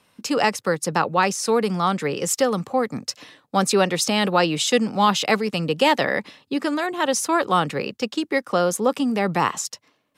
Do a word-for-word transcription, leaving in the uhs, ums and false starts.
Two experts about why sorting laundry is still important. Once you understand why you shouldn't wash everything together, you can learn how to sort laundry to keep your clothes looking their best.